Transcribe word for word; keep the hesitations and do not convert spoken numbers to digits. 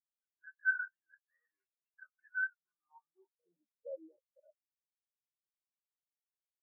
la gara della serie di campionato del mondo inizia all'Ostra.